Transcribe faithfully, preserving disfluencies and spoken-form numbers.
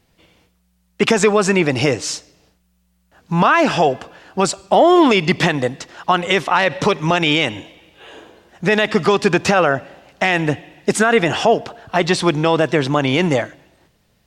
because it wasn't even his. My hope was only dependent on if I had put money in. Then I could go to the teller and it's not even hope. I just would know that there's money in there.